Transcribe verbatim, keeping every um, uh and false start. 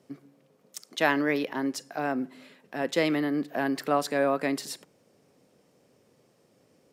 January, and um, uh, Jamin and, and Glasgow are going to support